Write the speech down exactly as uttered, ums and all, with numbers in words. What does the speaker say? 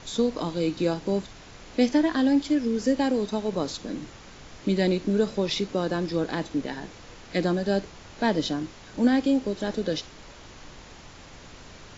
صبح آقای گیاه گفت بهتره الان که روزه در اتاقو باز کنیم. میدانید نور خورشید به آدم جرأت میدهد. ادامه داد بعدشم اونا اگه این قدرت رو داشت